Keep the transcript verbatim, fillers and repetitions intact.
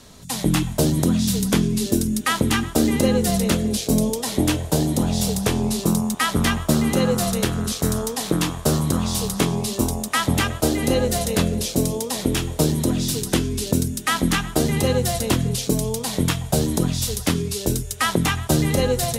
Let it